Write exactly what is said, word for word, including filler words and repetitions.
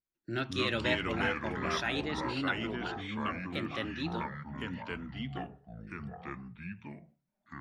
No quiero, no quiero ver volar por los aires ni una pluma. Entendido. Entendido. Entendido.